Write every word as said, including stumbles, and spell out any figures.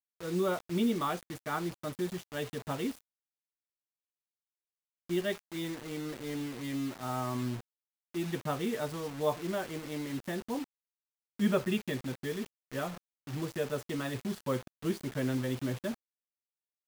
nur minimal bis gar nicht Französisch spreche, Paris. Direkt in, in, in, in, ähm, in de Paris, also wo auch immer, im, im, im Zentrum. Überblickend natürlich, ja. Ich muss ja das gemeine Fußvolk grüßen können, wenn ich möchte.